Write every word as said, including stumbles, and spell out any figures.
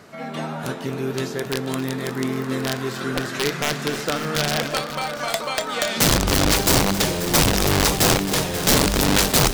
I can do this every morning, every evening. I just scream straight back to sunrise.